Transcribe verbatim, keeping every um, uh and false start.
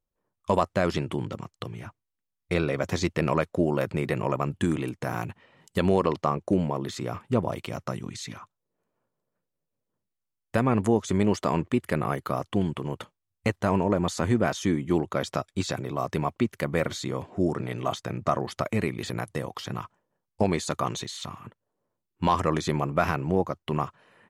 ovat täysin tuntemattomia, elleivät he sitten ole kuulleet niiden olevan tyyliltään ja muodoltaan kummallisia ja vaikeatajuisia. Tämän vuoksi minusta on pitkän aikaa tuntunut, että on olemassa hyvä syy julkaista isäni laatima pitkä versio Huurnin lasten tarusta erillisenä teoksena, omissa kansissaan, mahdollisimman vähän muokattuna